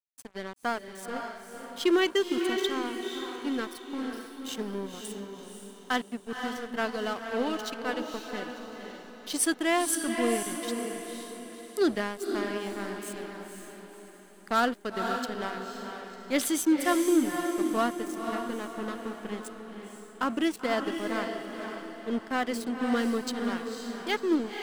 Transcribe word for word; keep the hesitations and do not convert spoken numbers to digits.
Severătate să, și mai dăduți așa, din ascuns și mumăsă. Ar fi putut să tragă la orice care copil și să trăiască boierește. Nu de asta era însă. Calfă de măcelar, el se simțea mândru că poate să treacă la conacul Brezde, a Brezdei adevărat, în care sunt numai măcelari, iar nu